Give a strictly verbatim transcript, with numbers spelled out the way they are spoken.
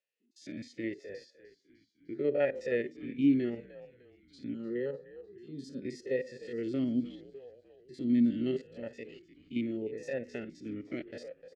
status. We go back to the email scenario. Instantly status to resume. This will mean that an automatic email will be sent out to the request